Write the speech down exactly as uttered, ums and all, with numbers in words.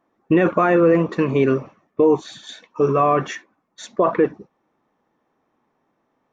Nearby Wellington Hill boasts a large spotlit